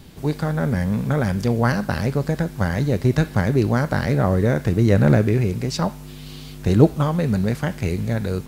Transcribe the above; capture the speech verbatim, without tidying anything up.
Quyết khó nó nặng, nó làm cho quá tải của cái thất phải. Giờ khi thất phải bị quá tải rồi đó, thì bây giờ nó lại biểu hiện cái sốc. Thì lúc đó mới mình mới phát hiện ra được